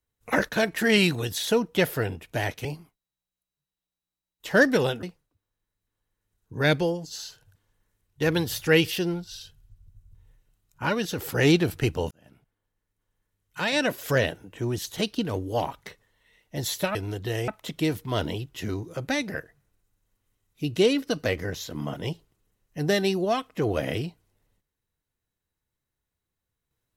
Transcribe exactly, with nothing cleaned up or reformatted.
Our country was so different backing. Turbulently. Rebels. Demonstrations. I was afraid of people then. I had a friend who was taking a walk and stopped in the day to give money to a beggar. He gave the beggar some money, and then he walked away.